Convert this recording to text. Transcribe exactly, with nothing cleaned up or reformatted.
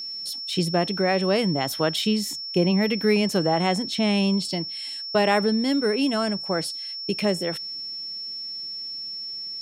she's about to graduate and that's what she's getting her degree in. So that hasn't changed. And, but I remember, you know, and of course, because they're